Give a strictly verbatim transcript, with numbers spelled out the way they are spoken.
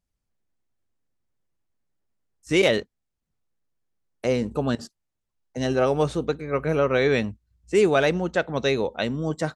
Sí, el, en, como en, en el Dragon Ball Super que creo que lo reviven. Sí, igual hay muchas, como te digo, hay muchas